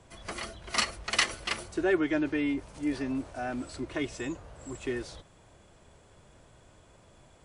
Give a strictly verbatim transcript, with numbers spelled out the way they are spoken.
Today we're going to be using um, some casing, which is